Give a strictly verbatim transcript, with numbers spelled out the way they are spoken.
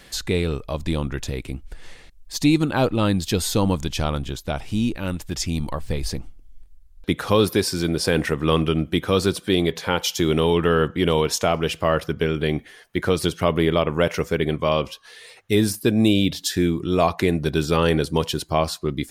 scale of the undertaking. Stephen outlines just some of the challenges that he and the team are facing. Because this is in the centre of London, because it's being attached to an older, you know, established part of the building, because there's probably a lot of retrofitting involved, is the need to lock in the design as much as possible